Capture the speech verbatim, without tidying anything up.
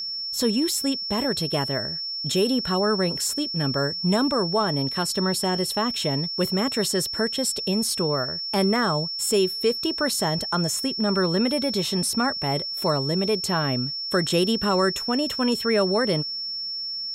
so you sleep better together. J D Power ranks Sleep Number number one in customer satisfaction with mattresses purchased in-store. And now, save fifty percent on the Sleep Number Limited Edition Smart Bed for a limited time. For J D Power twenty twenty-three award in